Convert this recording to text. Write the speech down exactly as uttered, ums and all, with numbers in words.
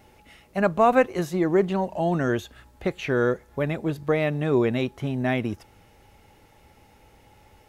And above it is the original owner's picture when it was brand new in eighteen ninety-three.